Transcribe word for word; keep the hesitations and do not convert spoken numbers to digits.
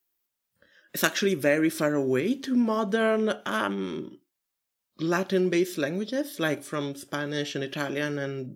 is actually very far away to modern um, Latin-based languages, like from Spanish and Italian and